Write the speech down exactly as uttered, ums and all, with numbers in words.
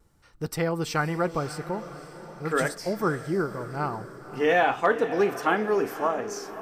The Tale of the Shiny Red Bicycle. Correct. Just over a year ago now. Yeah, hard to believe. Time really flies.